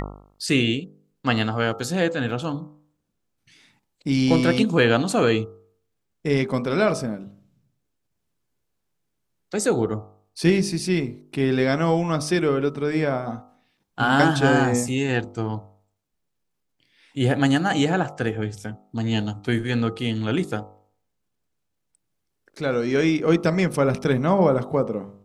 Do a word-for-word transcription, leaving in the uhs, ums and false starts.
Sí, mañana juega P S G, tenéis razón. ¿Contra quién Y juega? ¿No sabéis? eh, contra el Arsenal. ¿Estáis seguros? Sí, sí, sí, que le ganó uno a cero el otro día en cancha Ajá, de... cierto. Y es mañana, y es a las tres, ¿viste? Mañana, estoy viendo aquí en la lista. Claro, y hoy, hoy también fue a las tres, ¿no? ¿O a las cuatro?